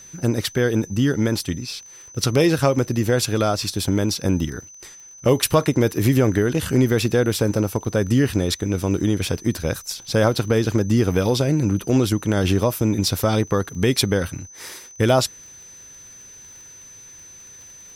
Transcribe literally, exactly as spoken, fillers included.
en expert in dier-mensstudies, dat zich bezighoudt met de diverse relaties tussen mens en dier. Ook sprak ik met Vivian Geurlich, universitair docent aan de faculteit Diergeneeskunde van de Universiteit Utrecht. Zij houdt zich bezig met dierenwelzijn en doet onderzoek naar giraffen in safaripark Beekse Bergen. Helaas